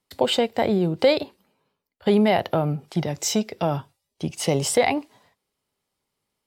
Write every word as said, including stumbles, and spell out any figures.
projekter i E U D, primært om didaktik og digitalisering.